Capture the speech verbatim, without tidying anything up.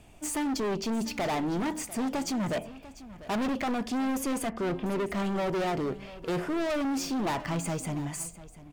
さんじゅういちにちからにがつついたちまで、アメリカの金融政策を決める会合である エフオーエムシー が開催されます。